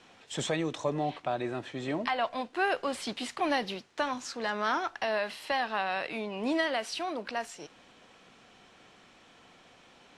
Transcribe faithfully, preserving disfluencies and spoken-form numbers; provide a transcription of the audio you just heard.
Se soigner autrement que par les infusions? Alors on peut aussi, puisqu'on a du thym sous la main, euh, faire euh, une inhalation. Donc là c'est